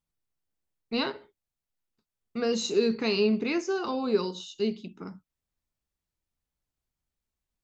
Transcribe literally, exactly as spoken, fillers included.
Yeah? Mas eh, quem? A empresa ou eles? A equipa?